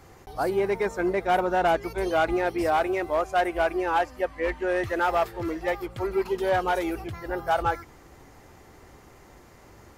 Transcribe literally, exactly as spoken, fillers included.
भाई ये देखिए संडे कार बाजार आ चुके हैं, गाड़ियां अभी आ रही हैं, बहुत सारी गाड़ियां। आज की अपडेट जो है जनाब आपको मिल जाएगी। फुल वीडियो जो है हमारे यूट्यूब चैनल कार मार्केट